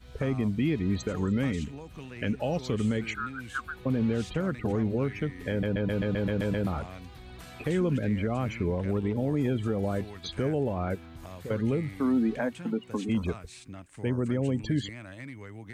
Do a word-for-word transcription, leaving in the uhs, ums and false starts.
pagan um, deities that remained, and also to make sure that everyone in their territory worshipped and and and and and and not. Caleb and Joshua were the only Israelites still alive who had lived through the Exodus from Egypt. They were the only two